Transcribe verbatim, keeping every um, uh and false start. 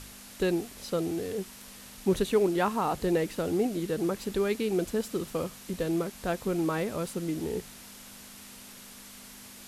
den sådan øh, mutation, jeg har, den er ikke så almindelig i Danmark, så det var ikke en, man testede for i Danmark. Der er kun mig og så min, øh,